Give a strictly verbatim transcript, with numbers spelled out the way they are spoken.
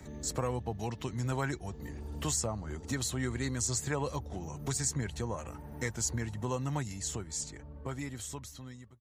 Справа по борту миновали отмель, ту самую, где в свое время застряла акула после смерти Лара. Эта смерть была на моей совести. Поверив в собственную непокорность,